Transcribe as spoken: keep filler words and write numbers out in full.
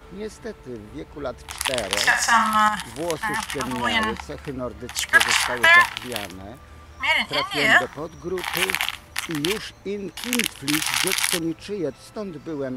Niestety w wieku lat czterech włosy ściemniały, cechy nordyckie zostały zachwiane. Trafiłem do podgrupy i już in Kindflich dziecko niczyje, stąd byłem